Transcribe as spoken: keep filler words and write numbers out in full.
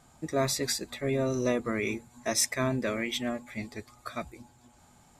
Classics Editorial Library has scanned the original printed copy.